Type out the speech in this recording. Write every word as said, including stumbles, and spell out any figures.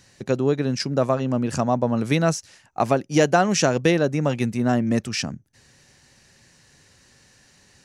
בכדורגל אין שום דבר עם המלחמה במלווינס, אבל ידענו שהרבה ילדים ארגנטינאים מתו שם.